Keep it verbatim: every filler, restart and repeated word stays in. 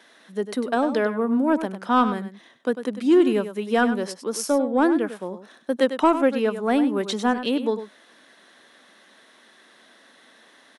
The two elder were more than common, but the beauty of the youngest was so wonderful that the poverty of language is unable